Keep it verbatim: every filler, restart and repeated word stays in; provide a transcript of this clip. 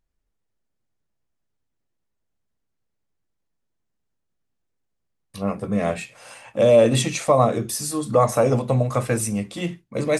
Ah, também acho. É, deixa eu te falar, eu preciso dar uma saída, vou tomar um cafezinho aqui, mas mais